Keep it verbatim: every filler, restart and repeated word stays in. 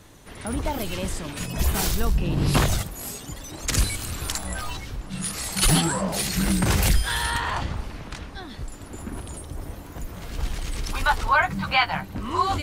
Ahorita regreso. Estás bloqueado. We must work together. Move.